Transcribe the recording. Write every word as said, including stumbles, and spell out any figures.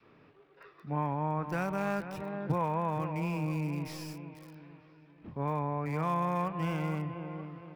مادرت با نیست پایان